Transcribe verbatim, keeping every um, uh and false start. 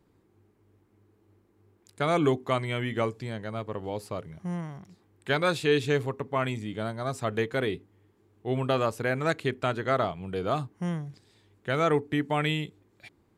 ਕਹਿੰਦਾ ਲੋਕਾਂ ਦੀਆਂ ਵੀ ਗਲਤੀਆਂ ਕਹਿੰਦਾ ਪਰ ਬਹੁਤ ਸਾਰੀਆਂ। ਕਹਿੰਦਾ ਛੇ ਛੇ ਫੁੱਟ ਪਾਣੀ ਸੀ ਕਹਿੰਦਾ ਕਹਿੰਦਾ ਸਾਡੇ ਘਰੇ। ਉਹ ਮੁੰਡਾ ਦੱਸ ਰਿਹਾ ਇਹਨਾਂ ਦਾ ਖੇਤਾਂ 'ਚ ਘਰ ਆ ਮੁੰਡੇ ਦਾ। ਕਹਿੰਦਾ ਰੋਟੀ ਪਾਣੀ